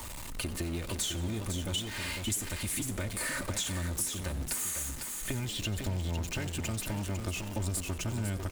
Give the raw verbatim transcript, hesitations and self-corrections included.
kiedy je otrzymuję, ponieważ jest to taki feedback otrzymany od studentów. Pianiści często mówią o szczęściu, często mówią też o zaskoczeniu.